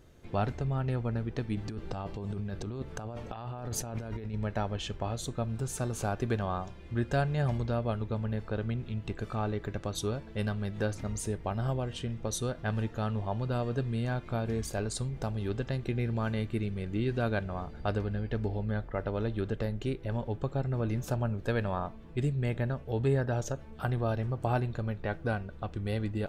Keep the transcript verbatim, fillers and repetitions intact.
වර්තමානයේ වන විට විද්‍යුත් තාපවුඳුන් ඇතුළු තවත් ආහාර සාදා ගැනීමට අවශ්‍ය පහසුකම්ද සලසා තිබෙනවා. බ්‍රිතාන්‍ය හමුදාව අනුගමනය කරමින් ඉන් ටික කාලයකට පසුව එනම් එක්දාස් නවසිය පනහ වර්ෂයෙන් පසුව ඇමරිකානු හමුදාවද මේ ආකාරයේ සැලසුම් තම යුද ටැංකි නිර්මාණය කිරීමේදී යොදා ගන්නවා. අද වන විට බොහෝමයක් රටවල යුද ටැංකි එම උපකරණ වලින් සමන්විත වෙනවා. ඉතින් මේ ගැන ඔබේ අදහසත් අනිවාර්යයෙන්ම පහලින් කමෙන්ට් එකක් දාන්න. අපි මේ විදිය